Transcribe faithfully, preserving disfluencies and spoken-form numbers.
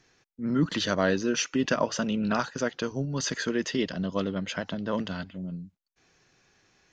Möglicherweise spielte auch seine ihm nachgesagte Homosexualität eine Rolle beim Scheitern der Unterhandlungen.